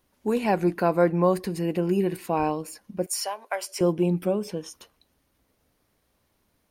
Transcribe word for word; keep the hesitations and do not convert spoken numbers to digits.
We have recovered most of the deleted files, but some are still being processed.